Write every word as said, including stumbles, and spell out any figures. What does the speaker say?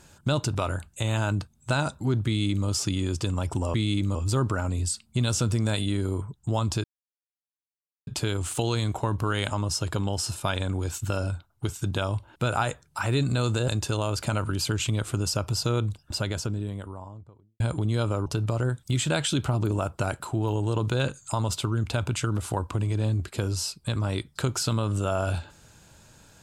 melted butter. And that would be mostly used in like loaves or brownies, you know, something that you want it to fully incorporate, almost like emulsify in with the with the dough. But I, I didn't know that until I was kind of researching it for this episode. So I guess I'm doing it wrong. But when you have a melted butter, you should actually probably let that cool a little bit, almost to room temperature before putting it in, because it might cook some of the